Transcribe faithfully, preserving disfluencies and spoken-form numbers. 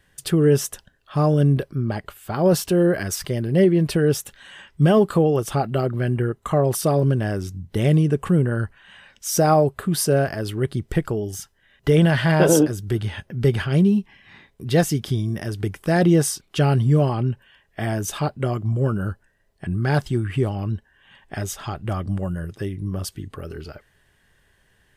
tourist, Holland McAllister as Scandinavian tourist, Mel Cole as hot dog vendor, Carl Solomon as Danny the crooner, Sal Cusa as Ricky Pickles, Dana Haas as Big Big Heine, Jesse Keene as Big Thaddeus, John Huon as Hot Dog Mourner, and Matthew Huon as Hot Dog Mourner. They must be brothers.